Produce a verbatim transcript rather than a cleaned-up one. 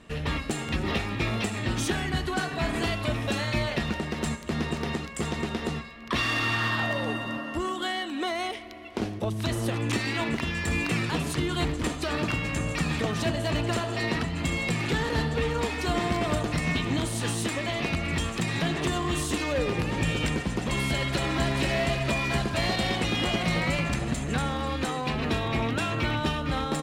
Je ne dois pas être fait oh, pour aimer. Professeur Cuillon, assuré pourtant, quand je les à l'école, que depuis longtemps, il ne se souvenait d'un cœur aussi doué pour cette matière qu'on appelle. Non, non, non, non, non, non.